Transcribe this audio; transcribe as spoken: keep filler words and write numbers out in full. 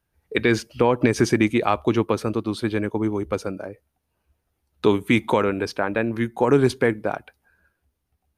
It is not necessary कि आपको जो पसंद हो दूसरे जने को भी वही पसंद आए. तो we got to understand and we got to respect that.